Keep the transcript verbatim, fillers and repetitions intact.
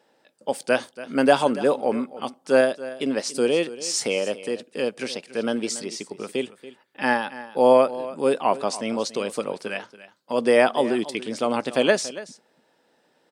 ofte. Men det handler jo om at investorer ser etter prosjekter med en viss risikoprofil, og hvor avkastningen må stå i forhold til det. Og det alle utviklingsland har til felles,